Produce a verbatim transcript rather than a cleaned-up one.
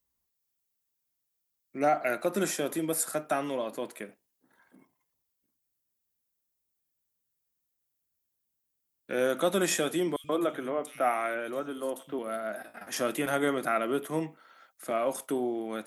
لا، آه، قاتل الشياطين بس خدت عنه لقطات كده. آه، قاتل الشياطين بقول لك اللي هو بتاع الواد اللي هو اخته، آه، شياطين هجمت على بيتهم، فاخته